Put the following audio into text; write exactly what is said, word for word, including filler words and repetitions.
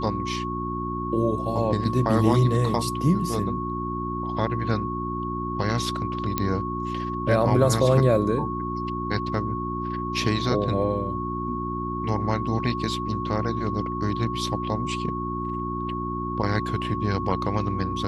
kanmış. Oha, bir Benim de hayvan gibi bileğine, kan ciddi tutuyor misin? zaten. Harbiden bayağı sıkıntılıydı ya. E, Yani ambulans ambulans falan falan geldi. ve tabii şey zaten Oha. normalde orayı kesip intihar ediyorlar. Öyle bir saplanmış ki bayağı kötüydü ya. Bakamadım benim